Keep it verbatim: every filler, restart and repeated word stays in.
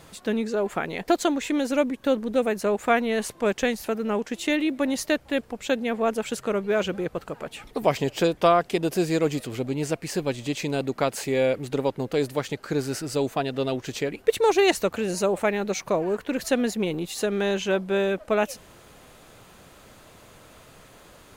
do nich zaufanie. To, co musimy zrobić, to odbudować zaufanie społeczeństwa do nauczycieli, bo niestety poprzednia władza wszystko robiła, żeby je podkopać. No właśnie, czy takie decyzje rodziców, żeby nie zapisywać dzieci na edukację zdrowotną, to jest właśnie kryzys zaufania do nauczycieli? Być może jest to kryzys zaufania do szkoły, który chcemy zmienić. Chcemy, żeby Polacy